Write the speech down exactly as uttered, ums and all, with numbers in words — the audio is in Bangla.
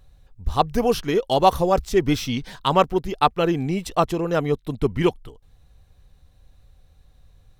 ভাবতে বসলে অবাক হওয়ার চেয়ে বেশি আমার প্রতি আপনার এই নীচ আচরণে আমি অত্যন্ত বিরক্ত।